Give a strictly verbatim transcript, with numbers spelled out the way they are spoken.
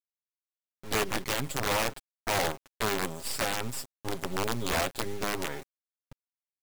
They began to ride hard over the sands with the moon lighting their way.